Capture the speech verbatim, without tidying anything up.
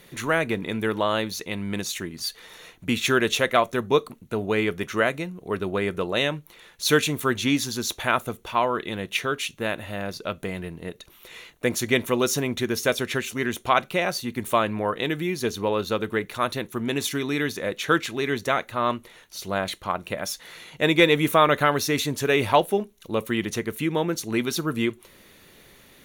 dragon in their lives and ministries. Be sure to check out their book, The Way of the Dragon or The Way of the Lamb, Searching for Jesus' Path of Power in a Church That Has Abandoned It. Thanks again for listening to the Stetzer Church Leaders Podcast. You can find more interviews as well as other great content for ministry leaders at churchleaders.com slash podcasts. And again, if you found our conversation today helpful, I'd love for you to take a few moments, leave us a review.